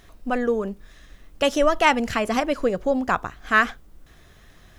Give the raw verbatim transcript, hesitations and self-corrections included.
บอลลูนแกคิดว่าแกเป็นใครจะให้ไปคุยกับผู้กำกับอะฮะ